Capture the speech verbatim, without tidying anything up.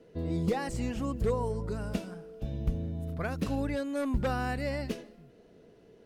Я сижу долго в прокуренном баре,